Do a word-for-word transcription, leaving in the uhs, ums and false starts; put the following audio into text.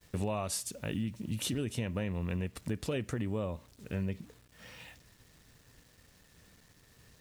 they've lost, uh, you you really can't blame them, and they they play pretty well, and they